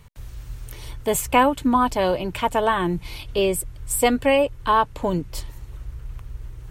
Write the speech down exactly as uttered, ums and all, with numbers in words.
The Scout motto in Catalan is "Sempre a punt".